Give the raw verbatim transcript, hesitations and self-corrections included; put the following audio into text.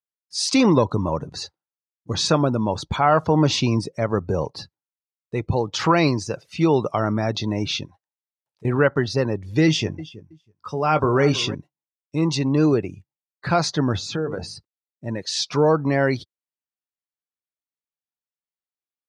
Steam locomotives were some of the most powerful machines ever built. They pulled trains that fueled our imagination. They represented vision, collaboration, ingenuity, customer service, and extraordinary